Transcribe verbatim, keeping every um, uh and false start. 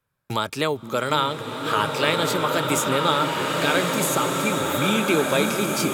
जिमांतल्या उपकरणांक हात लायन अशें म्हाका दिसलें ना कारण तीं सामकीं वीट येवपा इतलीं चिकन